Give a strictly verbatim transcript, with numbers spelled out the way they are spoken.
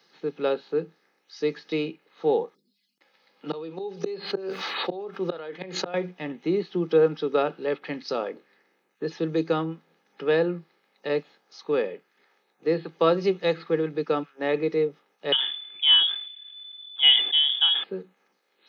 plus sixty-four. Now we move this uh, four to the right hand side and these two terms to the left hand side. This will become twelve x squared. This positive x squared will become negative x